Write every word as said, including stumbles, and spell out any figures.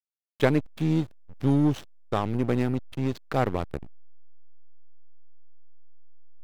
چنٕکۍ چیٖز، جوٗس، ژامنہِ بنیمٕتۍ چیٖز کَر واتَن؟